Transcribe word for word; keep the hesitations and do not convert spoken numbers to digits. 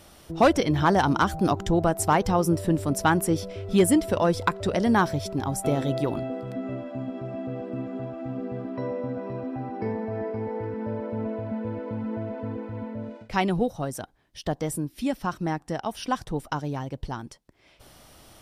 Heute in Halle am achten Oktober zweitausendfünfundzwanzig. Hier sind für euch aktuelle Nachrichten aus der Region. Keine Hochhäuser, stattdessen vier Fachmärkte auf Schlachthofareal geplant.